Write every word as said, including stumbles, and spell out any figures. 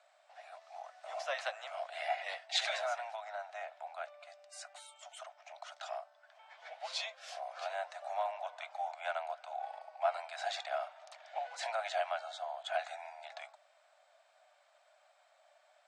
육사 이사님? 어, 예. 예. 집에서 하는 거긴 한데 뭔가 이렇게 쓱 쑥스럽고 좀 그렇다. 어, 뭐지? 어, 너네한테 고마운 것도 있고 미안한 것도 많은 게 사실이야. 어, 생각이 잘 맞아서 잘 된 일도 있고.